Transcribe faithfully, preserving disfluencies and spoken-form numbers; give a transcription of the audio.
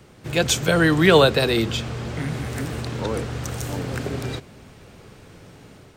It gets very real at that age.